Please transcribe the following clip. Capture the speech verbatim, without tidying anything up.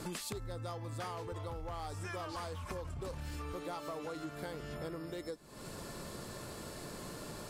do shit cause I was already gon' ride. You got life fucked up, forgot about where you came, and them niggas